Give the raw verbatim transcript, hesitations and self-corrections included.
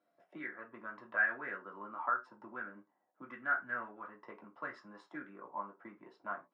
Fear had begun to die away a little in the hearts of the women, who did not know what had taken place in the studio on the previous night.